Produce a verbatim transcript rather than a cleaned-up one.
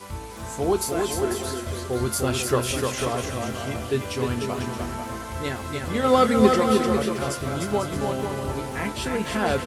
Forward slash forward slash drop subscribe and hit the join button. Now, if you're loving the drop subscribe custom, you want more, we actually have